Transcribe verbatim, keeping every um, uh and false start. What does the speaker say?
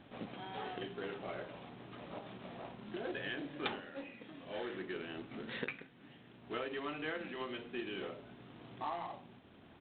Are you afraid of fire? Good answer. Always a good answer. Willie, do you want to do it, or do you want Miss C to do it? Oh.